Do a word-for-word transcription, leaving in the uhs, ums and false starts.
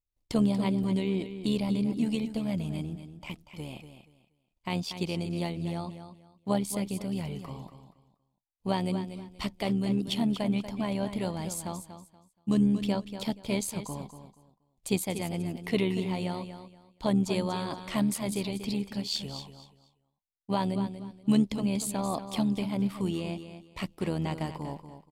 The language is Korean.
동양한 문을 일하는 육 일 동안에는 닫되 안식일에는 열며 월삭에도 열고 왕은 바깥문 현관을 통하여 들어와서 문벽 곁에 서고 제사장은 그를 위하여 번제와 감사제를 드릴 것이요 왕은 문통에서 경배한 후에 밖으로 나가고